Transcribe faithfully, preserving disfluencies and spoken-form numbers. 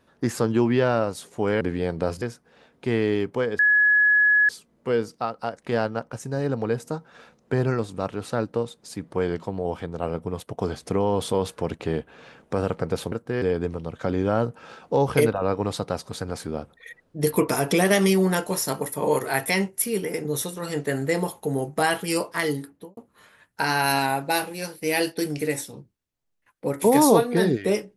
Y son lluvias fuertes, viviendas que pues, pues a, a- que a na- casi nadie le molesta, pero en los barrios altos sí puede como generar algunos pocos destrozos porque pues de repente son de, de menor calidad o Eh, generar algunos atascos en la ciudad. Disculpa, aclárame una cosa, por favor. Acá en Chile nosotros entendemos como barrio alto a barrios de alto ingreso, porque Oh, ok. casualmente